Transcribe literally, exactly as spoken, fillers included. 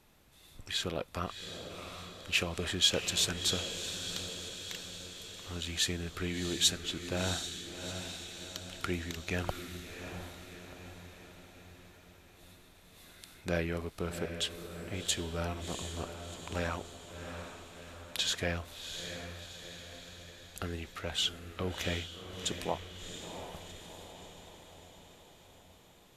We select that. Ensure this is set to centre. As you see in the preview, it's centred there. Preview again. There you have a perfect A tool there on that, on that layout to scale. And then you press OK to plot.